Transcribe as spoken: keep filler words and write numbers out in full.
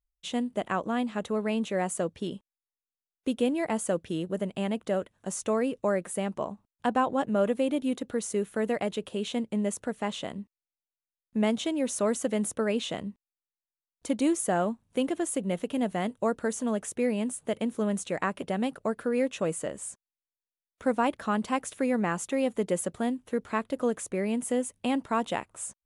that outline how to arrange your S O P. Begin your S O P with an anecdote, a story, or example about what motivated you to pursue further education in this profession. Mention your source of inspiration. To do so, think of a significant event or personal experience that influenced your academic or career choices. Provide context for your mastery of the discipline through practical experiences and projects.